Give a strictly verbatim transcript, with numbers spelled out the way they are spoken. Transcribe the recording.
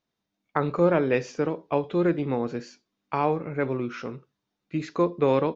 Ancora all'estero autore di "Moses, Our Revolution", disco d'oro